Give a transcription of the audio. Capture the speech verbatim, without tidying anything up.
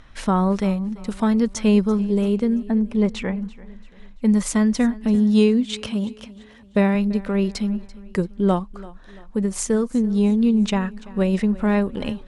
filed in to find a table laden and glittering. In the center, a huge cake bearing the greeting, "Good luck," with a silken Union Jack waving proudly.